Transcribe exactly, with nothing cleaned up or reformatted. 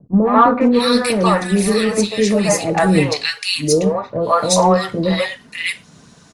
Marketing can visually trigger the again, more or all,